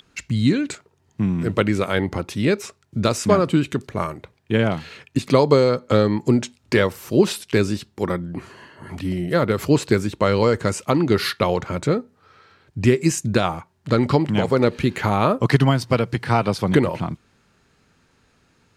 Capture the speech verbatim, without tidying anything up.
spielt, hm. bei dieser einen Partie jetzt, das war ja. natürlich geplant. Ja, ja. Ich glaube, ähm, und der Frust, der sich, oder die, ja, der Frust, der sich bei Rojakas angestaut hatte, der ist da. Dann kommt ja. auf einer P K. Okay, du meinst bei der P K, das war nicht genau. geplant.